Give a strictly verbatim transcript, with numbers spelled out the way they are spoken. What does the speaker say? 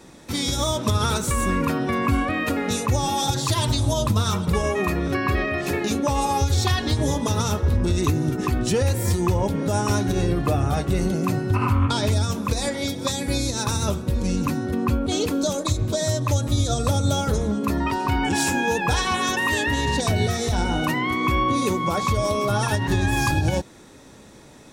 I am very, very happy. Nítorí pé mo ní Ọlọ́run. Èṣù ò bá fi mí ṣẹlẹ́yà. Bí ò bá ṣọlá Jésù.